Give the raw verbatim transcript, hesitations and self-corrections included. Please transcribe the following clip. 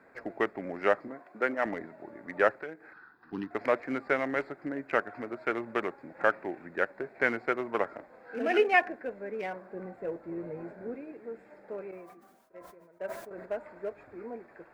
което можахме да няма избори. Видяхте, по никакъв начин не се намесахме и чакахме да се разберат. Но както видяхте, те не се разбраха. Има ли някакъв вариант да не се отиде на избори във втория или третия мандат? Според вас изобщо има ли такъв